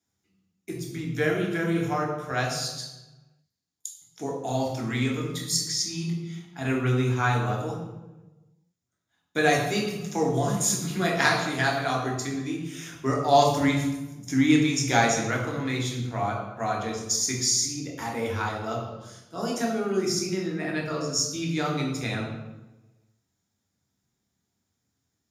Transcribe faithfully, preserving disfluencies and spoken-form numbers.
It's be very, very hard pressed for all three of them to succeed at a really high level. But I think for once, we might actually have an opportunity where all three three of these guys in reclamation pro projects succeed at a high level. The only time we've really seen it in the N F L is Steve Young and Tam.